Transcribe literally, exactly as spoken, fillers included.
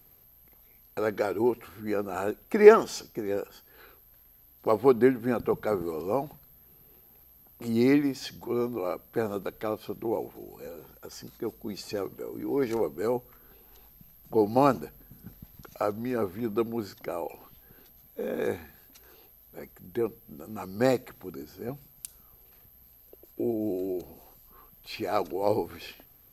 Era garoto, vinha na rádio, criança, criança. O avô dele vinha tocar violão e ele segurando a perna da calça do avô. Era assim que eu conheci a Abel. E hoje o Abel comanda a minha vida musical. É, é dentro, na M E C, por exemplo, o Tiago Alves